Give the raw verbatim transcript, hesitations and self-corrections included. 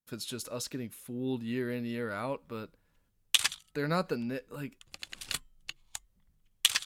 if it's just us getting fooled year in, year out, but they're not the, like,